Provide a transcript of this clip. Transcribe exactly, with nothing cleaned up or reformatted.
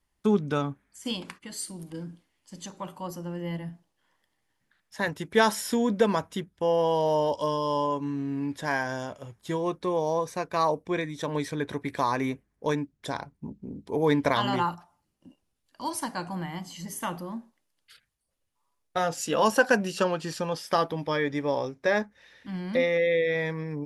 Sud. Sì, più a sud, se c'è qualcosa da vedere. Senti, più a sud, ma tipo, ehm, cioè, Kyoto, Osaka, oppure diciamo isole tropicali, o, in- cioè, o entrambi. Allora, Osaka com'è? Ci sei stato? Ah sì, Osaka diciamo ci sono stato un paio di volte. Mm.